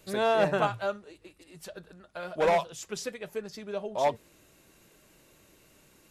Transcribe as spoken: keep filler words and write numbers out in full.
So, yeah. But um, it's a, a, well, a specific affinity with a horse.